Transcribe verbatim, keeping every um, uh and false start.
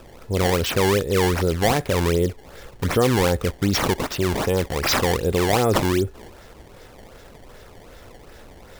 what I want to show you is a rack I made, a drum rack with these fifteen samples. So it allows you